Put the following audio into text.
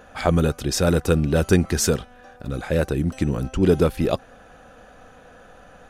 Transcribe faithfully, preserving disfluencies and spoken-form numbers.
حملت رسالة لا تنكسر: أن الحياة يمكن أن تولد في أقل